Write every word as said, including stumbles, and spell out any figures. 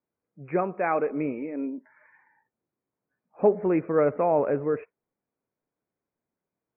jumped out at me, and hopefully for us all as we're